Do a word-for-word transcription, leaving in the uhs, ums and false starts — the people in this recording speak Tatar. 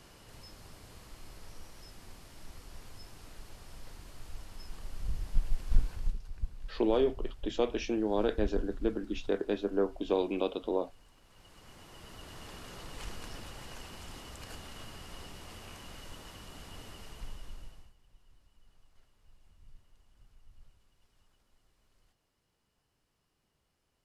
Шулай ук икътисад өчен югары әзерлекле белгечләр әзерләү күз алдында тотыла.